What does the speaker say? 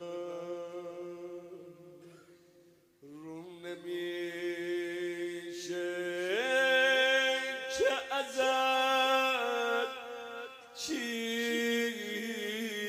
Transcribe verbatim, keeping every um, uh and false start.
روم نمیشه که ازت چی